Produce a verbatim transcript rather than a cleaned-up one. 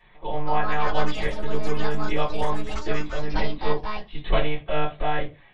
On right now, one check with a woman, the other one just doing something mental. She's twentieth birthday.